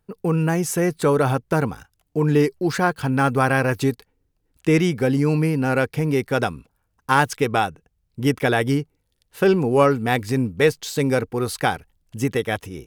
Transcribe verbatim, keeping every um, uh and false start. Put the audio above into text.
उन्नाइस सय चौरहत्तरमा उनले उषा खन्नाद्वारा रचित तेरी गलियों में न रखेंगे कदम, आज के बाद गीतका लागि film world magazine best singer पुरस्कार जितेका थिए।